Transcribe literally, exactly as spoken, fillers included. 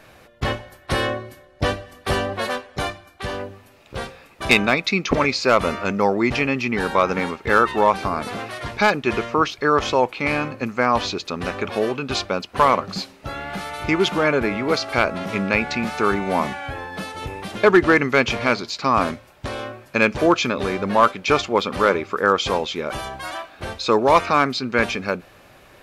In nineteen twenty-seven, a Norwegian engineer by the name of Erik Rothheim patented the first aerosol can and valve system that could hold and dispense products. He was granted a U S patent in nineteen thirty-one. Every great invention has its time, and unfortunately the market just wasn't ready for aerosols yet. So Rothheim's invention had